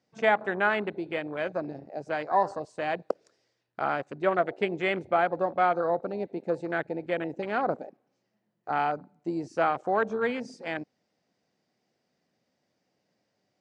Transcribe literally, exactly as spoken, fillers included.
chapter nine to begin with, and as I also said, uh, if you don't have a King James Bible, don't bother opening it because you're not going to get anything out of it. Uh, these uh, forgeries and